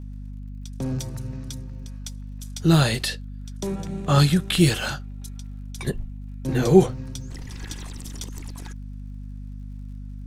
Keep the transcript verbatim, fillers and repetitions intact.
Light, are you Kira? N- no.